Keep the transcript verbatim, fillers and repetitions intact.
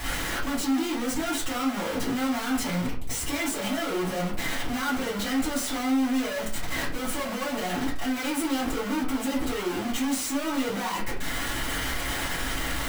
which indeed was no stronghold, no mountain, scarce a hill even, not but a gentle swelling of the earth, but forbore them, and raising up the whoop of victory, drew slowly aback.